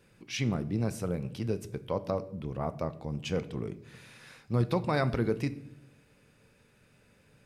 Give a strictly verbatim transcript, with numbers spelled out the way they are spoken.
și mai bine să le închideți pe toată durata concertului. Noi tocmai am pregătit